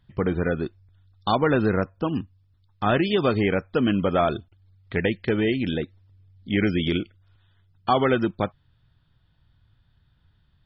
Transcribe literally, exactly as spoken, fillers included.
படுகிறது. அவளது இரத்தம் அரிய வகை இரத்தம் என்பதால் கிடைக்கவே இல்லை. இறுதியில் அவளது பத்